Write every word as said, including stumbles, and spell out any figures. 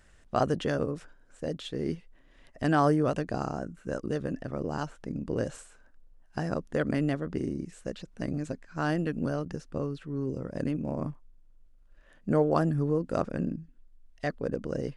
"Father Jove," said she, "and all you other gods that live in everlasting bliss, I hope there may never be such a thing as a kind and well-disposed ruler any more, nor one who will govern equitably.